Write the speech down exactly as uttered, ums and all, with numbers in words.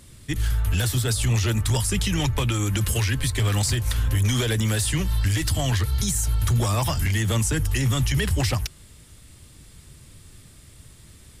L'association Jeune Thouars sait qu'il ne manque pas de, de projet puisqu'elle va lancer une nouvelle animation, l'étrange Histoire, les vingt-sept et vingt-huit mai prochains.